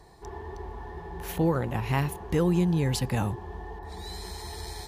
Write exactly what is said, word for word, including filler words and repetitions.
Four and a half billion years ago.